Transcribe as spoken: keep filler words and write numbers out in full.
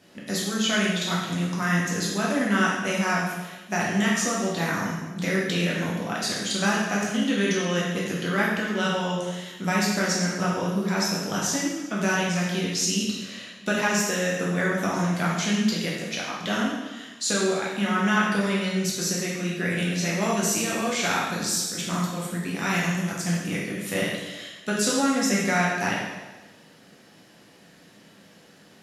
as we're starting to talk to new clients, is whether or not they have that next level down, their data mobilizer. So that, that's an individual at, at the director level, vice president level, who has the blessing of that executive seat, but has the, the wherewithal and gumption to get the job done. So, you know, I'm not going in specifically grading to say, well, the C O O shop is responsible for B I. I don't think that's going to be a good fit. But so long as they've got that